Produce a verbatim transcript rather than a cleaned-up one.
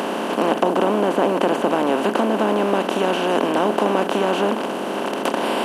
ogromne zainteresowanie wykonywaniem makijaży, nauką makijaży.